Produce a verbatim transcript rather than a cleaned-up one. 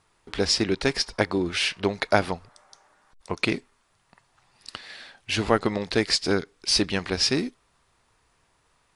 Placer le texte à gauche, donc avant. OK. Je vois que mon texte s'est bien placé.